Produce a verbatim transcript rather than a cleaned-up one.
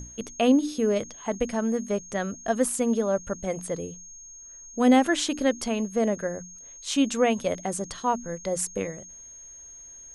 Amy Hewitt had become the victim of a singular propensity. Whenever she could obtain vinegar, she drank it as a toper does spirit.